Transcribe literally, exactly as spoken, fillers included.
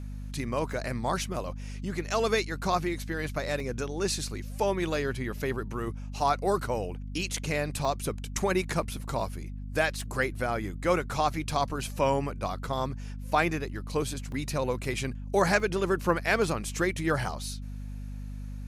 mocha, and marshmallow. You can elevate your coffee experience by adding a deliciously foamy layer to your favorite brew, hot or cold. Each can tops up to twenty cups of coffee. That's great value. Go to coffee toppers foam dot com, find it at your closest retail location, or have it delivered from Amazon straight to your house.